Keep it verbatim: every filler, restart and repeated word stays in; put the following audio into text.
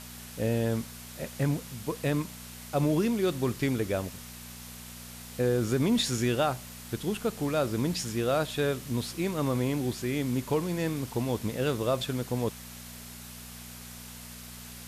הם, הם אמורים להיות בולטים לגמרי. זה מין שזירה, פטרושקה כולה זה מין שזירה של נושאים עממיים רוסיים מכל מיני מקומות, מערב רב של מקומות.